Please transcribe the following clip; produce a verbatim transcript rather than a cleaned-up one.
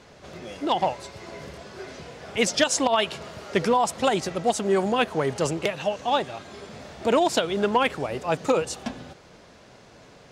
Not hot. It's just like the glass plate at the bottom of your microwave doesn't get hot either. But also in the microwave, I've put